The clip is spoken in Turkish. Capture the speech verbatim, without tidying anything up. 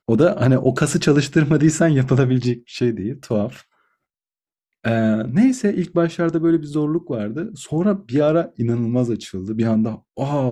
O da hani o kası çalıştırmadıysan yapılabilecek bir şey değil. Tuhaf. Ee, neyse ilk başlarda böyle bir zorluk vardı. Sonra bir ara inanılmaz açıldı. Bir anda aa